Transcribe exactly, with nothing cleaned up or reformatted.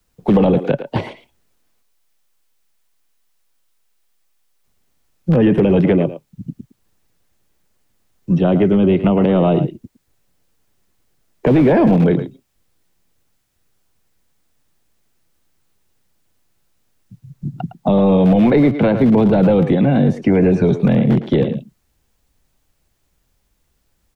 कुछ बड़ा लगता है। हाँ, ये थोड़ा लॉजिकल है। जाके तुम्हें देखना पड़ेगा भाई। कभी गए हो मुंबई में? अ, मुंबई की ट्रैफिक बहुत ज्यादा होती है ना, इसकी वजह से उसने ये किया है।